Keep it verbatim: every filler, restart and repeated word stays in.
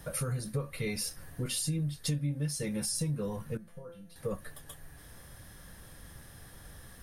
for his bookcase, which seemed to be missing a single important book.